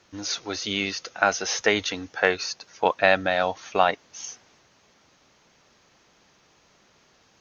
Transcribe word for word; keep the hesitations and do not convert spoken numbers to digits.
was used as a staging post for airmail flights.